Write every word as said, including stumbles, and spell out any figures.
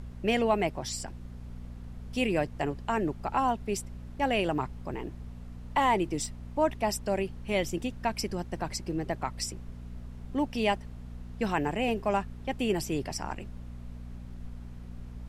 Melua Mekossa. Kirjoittanut Annukka Ahlqvist ja Leila Makkonen. Äänitys Podcastori Helsinki kaksituhattakaksikymmentäkaksi. Lukijat Johanna Reenkola ja Tiina Siikasaari.